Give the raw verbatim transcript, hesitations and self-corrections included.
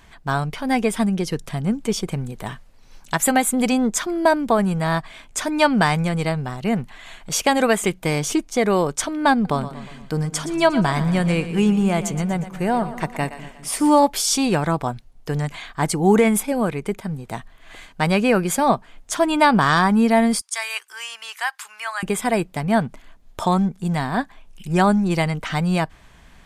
마음 편하게 사는 게 좋다는 뜻이 됩니다. 앞서 말씀드린 천만 번이나 천년 만년이란 말은 시간으로 봤을 때 실제로 천만 번 또는 천년 만년을 의미하지는 않고요. 각각 수없이 여러 번 또는 아주 오랜 세월을 뜻합니다. 만약에 여기서 천이나 만이라는 숫자의 의미가 분명하게 살아있다면 번이나 년이라는 단위 앞